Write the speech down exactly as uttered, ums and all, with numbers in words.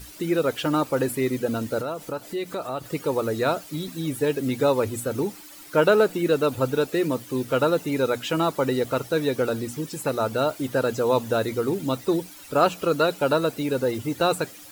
ತೀರ ರಕ್ಷಣಾ ಪಡೆ ಸೇರಿದ ನಂತರ ಪ್ರತ್ಯೇಕ ಆರ್ಥಿಕ ವಲಯ ಇಇಝೆಡ್ ನಿಗಾ ವಹಿಸಲು ಕಡಲ ತೀರದ ಭದ್ರತೆ ಮತ್ತು ಕಡಲ ತೀರ ರಕ್ಷಣಾ ಪಡೆಯ ಕರ್ತವ್ಯಗಳಲ್ಲಿ ಸೂಚಿಸಲಾದ ಇತರ ಜವಾಬ್ದಾರಿಗಳು ಮತ್ತು ರಾಷ್ಟ್ರದ ಕಡಲ ತೀರದ ಹಿತಾಸಕ್ತಿ